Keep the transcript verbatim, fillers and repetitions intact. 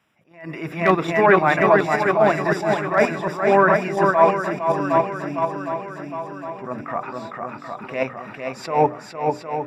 And if you know the storyline, this is right before he's about to put on the cross. Okay, okay. So, so, so.